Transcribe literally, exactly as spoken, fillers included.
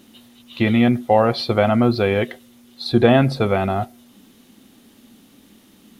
Guinean forest savanna mosaic, Sudan savanna.